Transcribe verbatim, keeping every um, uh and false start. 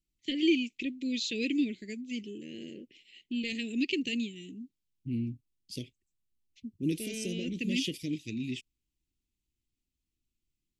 خلي الكريب والشاورما والحاجات دي ل- لأماكن تانية يعني. امم صح. ونتفسح بقى، تمام. نتمشى في خان الخليلي